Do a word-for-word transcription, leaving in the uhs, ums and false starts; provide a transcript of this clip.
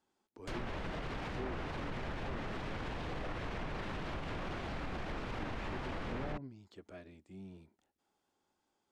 پیامی که بریدیم